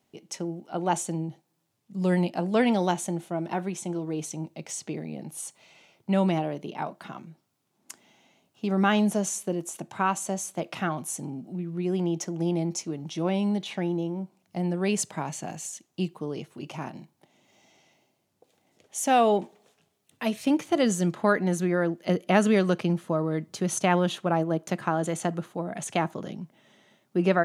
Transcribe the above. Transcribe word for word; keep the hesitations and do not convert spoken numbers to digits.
to a lesson, learning, uh, learning a lesson from every single racing experience, no matter the outcome. He reminds us that it's the process that counts, and we really need to lean into enjoying the training and the race process equally if we can. So I think that it is important as we are as we are looking forward to establish what I like to call, as I said before, a scaffolding. We give